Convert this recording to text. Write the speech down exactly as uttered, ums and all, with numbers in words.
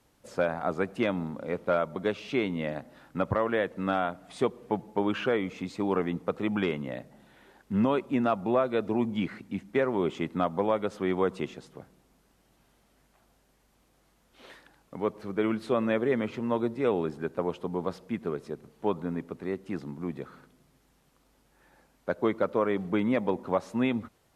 а затем это обогащение направлять на все повышающийся уровень потребления, но и на благо других, и в первую очередь на благо своего Отечества. Вот в дореволюционное время очень много делалось для того, чтобы воспитывать этот подлинный патриотизм в людях. Такой, который бы не был квасным,